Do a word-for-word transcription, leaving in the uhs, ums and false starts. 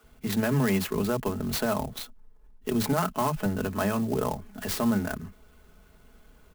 These memories rose up of themselves. It was not often that of my own will I summoned them.